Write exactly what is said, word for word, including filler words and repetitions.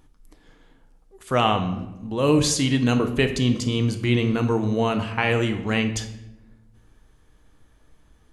From low-seeded number fifteen teams beating number one highly ranked